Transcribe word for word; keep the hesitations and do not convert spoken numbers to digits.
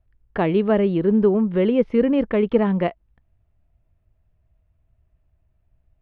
கழிவறை இருந்தும் வெளிய சிறுநீர் கழிக்கிறாங்க.